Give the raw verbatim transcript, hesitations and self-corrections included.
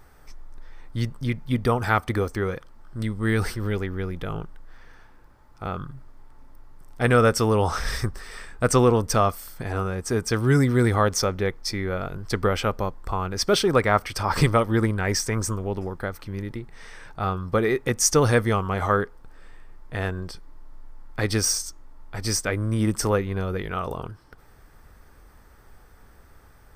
you you you don't have to go through it. You really, really, really don't. Um, I know that's a little that's a little tough, and it's it's a really, really hard subject to uh, to brush up upon, especially like after talking about really nice things in the World of Warcraft community. Um, but it, it's still heavy on my heart, and I just I just I needed to let you know that you're not alone.